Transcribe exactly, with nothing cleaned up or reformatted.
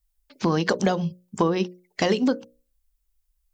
với cộng đồng, với cái lĩnh vực